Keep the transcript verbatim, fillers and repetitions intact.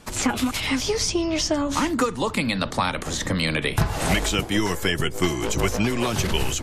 Have you seen yourself? I'm good looking in the platypus community. Mix up your favorite foods with new Lunchables.